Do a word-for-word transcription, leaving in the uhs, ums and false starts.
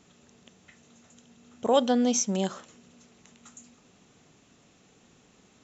проданный смех